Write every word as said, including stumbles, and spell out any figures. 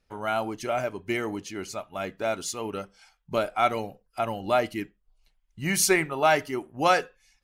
around with you. I have a beer with you or something like that, a soda, but I don't I don't like it. You seem to like it. What